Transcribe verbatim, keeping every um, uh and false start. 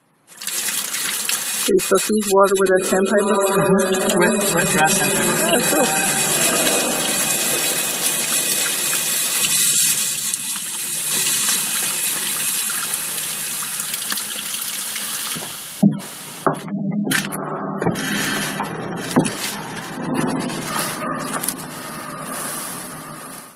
Okay, so please water with a sandpaper. Mm-hmm. Wet, wet grass sandpaper. That's cool.